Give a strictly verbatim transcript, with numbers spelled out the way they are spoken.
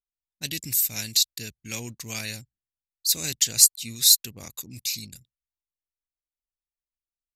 I didn't find the blow dryer, so I just used the vacuum cleaner.